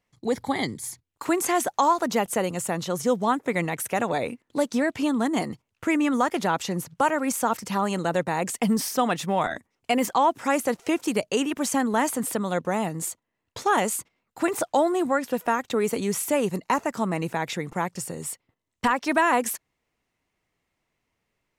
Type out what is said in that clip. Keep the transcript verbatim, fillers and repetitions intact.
with Quince. Quince has all the jet-setting essentials you'll want for your next getaway, like European linen, premium luggage options, buttery soft Italian leather bags, and so much more. And is all priced at fifty to eighty percent less than similar brands. Plus, Quince only works with factories that use safe and ethical manufacturing practices. Pack your bags